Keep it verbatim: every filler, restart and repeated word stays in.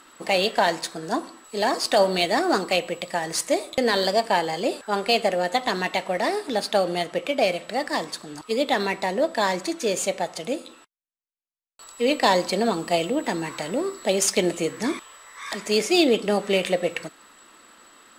వంకాయ కాల్చుకుందాం. ఇలా స్టవ్ మీద వంకాయ పెట్టి కాల్స్తే నల్లగా కాలాలి. వంకాయ తర్వాత టమాటా కూడా ఇలా స్టవ్ మీద పెట్టి డైరెక్ట్ గా కాల్చుకుందాం. ఇది టమాటాలు కాల్చి చేసే పచ్చడి. ఇవి కాల్చిన వంకాయలు టమాటాలు పై స్కిన్ తీద్దాం. తీసి వీటిని ప్లేట్లో పెట్టుకుందాం.